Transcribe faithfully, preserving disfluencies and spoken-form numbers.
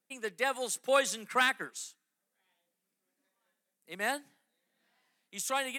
the devil's poison crackers. Amen? He's trying to